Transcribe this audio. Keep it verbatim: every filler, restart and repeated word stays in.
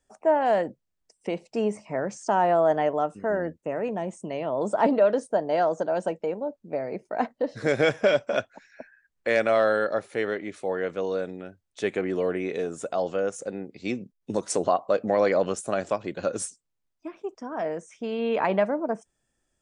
the fifties hairstyle, and I love her mm-hmm. very nice nails. I noticed the nails and I was like, they look very fresh. And our our favorite Euphoria villain, Jacob Elordi, is Elvis, and he looks a lot like more like Elvis than I thought he does. Yeah, he does. He I never would have